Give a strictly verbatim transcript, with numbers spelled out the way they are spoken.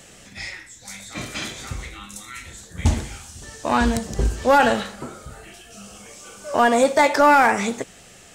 Wanna, wanna, wanna hit that car. Hit the